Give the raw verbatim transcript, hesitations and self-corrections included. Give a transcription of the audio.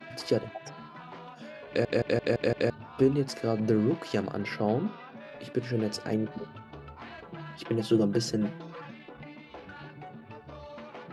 Ja, der hat er er er er er er bin jetzt grade „The Rookie“ am Anschauen. Ich bin schon jetzt ein ich bin jetzt sogar 'n bisschen